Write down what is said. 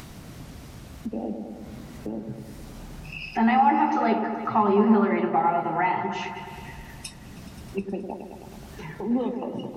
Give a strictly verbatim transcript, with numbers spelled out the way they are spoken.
Good. Good. Then I won't have to like call you, Hillary, to borrow the wrench. You could. Real close.